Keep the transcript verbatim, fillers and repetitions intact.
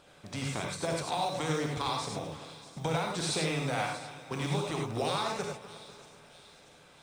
defense. That's all very possible. But I'm just saying that when you look at why the